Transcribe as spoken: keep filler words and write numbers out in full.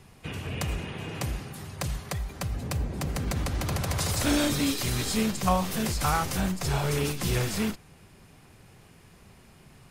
Early using small has happened, sorry using